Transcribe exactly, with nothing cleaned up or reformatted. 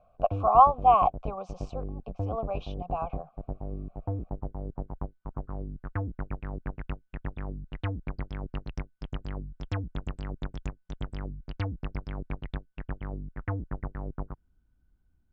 but for all that, there was a certain exhilaration about her.